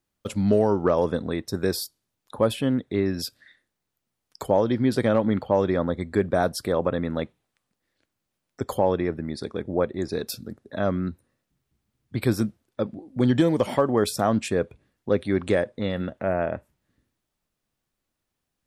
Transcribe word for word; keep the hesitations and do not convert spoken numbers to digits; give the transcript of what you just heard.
much more relevantly to this question is quality of music. I don't mean quality on like a good bad scale, but I mean like the quality of the music. Like, what is it? Like, um, because it, uh, when you're dealing with a hardware sound chip, like you would get in, uh,